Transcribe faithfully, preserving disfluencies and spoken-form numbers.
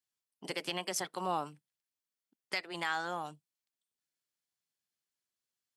de que tiene que ser como terminado